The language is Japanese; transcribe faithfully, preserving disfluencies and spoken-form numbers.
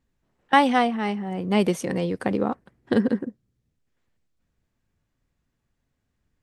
はいはいはいはい。ないですよね、ゆかりは。